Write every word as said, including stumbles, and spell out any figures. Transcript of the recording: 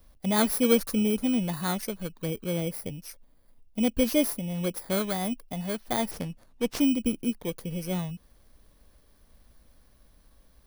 and now she was to meet him in the house of her great relations, in a position in which her rank and her fashion would seem to be equal to his own.